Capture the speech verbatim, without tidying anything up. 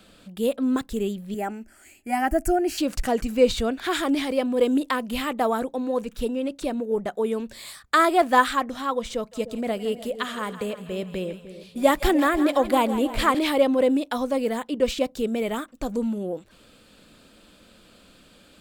makĩrĩithia. Ya gatatũ nĩ shift cultivation. Haha nĩ harĩa mũrĩmi angĩhanda waru ũmũthĩ kĩenyo-inĩ kĩa mũgũnda ũyũ, agetha handũ ha gũcokia kĩmera gĩkĩ ahande mbembe. Ya kana nĩ organic. Haha nĩ harĩa mũrĩmi ahũthagĩra indo cia kĩmerera ta thumu.